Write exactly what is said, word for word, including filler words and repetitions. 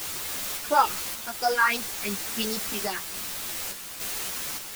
Crop, Circle Line, and Skinny Pizza.